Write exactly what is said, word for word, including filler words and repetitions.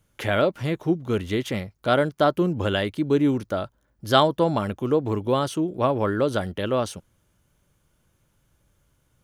खेळप हें खूब गरजेचें कारण तातूंत भलायकी बरी उरता, जावं तो माणकुलो भुरगो आसूं वा व्हडलो जाण्टेलो आसूं.